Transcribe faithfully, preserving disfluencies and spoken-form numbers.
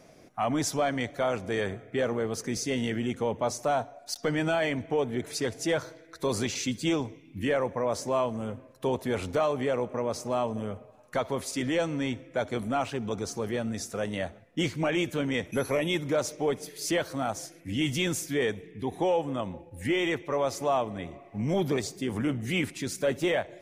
А мы с вами каждое первое воскресенье Великого Поста вспоминаем подвиг всех тех, кто защитил веру православную, кто утверждал веру православную, как во вселенной, так и в нашей благословенной стране. Их молитвами да хранит Господь всех нас в единстве духовном, в вере в православной, в мудрости, в любви, в чистоте.